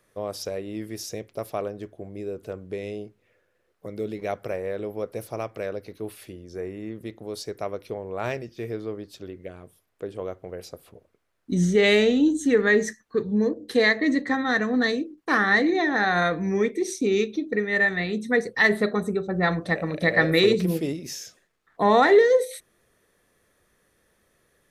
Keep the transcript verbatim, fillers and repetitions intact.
Nossa, a Ive sempre tá falando de comida também. Quando eu ligar pra ela, eu vou até falar pra ela o que que eu fiz. Aí vi que você tava aqui online e te resolvi te ligar pra jogar a conversa fora. Gente, mas co- moqueca de camarão na Itália. Muito chique, primeiramente. Mas ah, você conseguiu fazer a moqueca moqueca É, foi eu que mesmo? fiz. Olha,